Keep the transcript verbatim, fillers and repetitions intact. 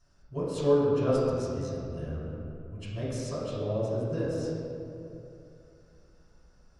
What sort of justice is it, then, which makes such laws as this?